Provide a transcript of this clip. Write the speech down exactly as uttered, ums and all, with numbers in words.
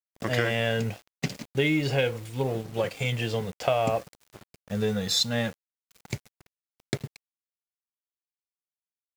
Okay. And these have little like hinges on the top, and then they snap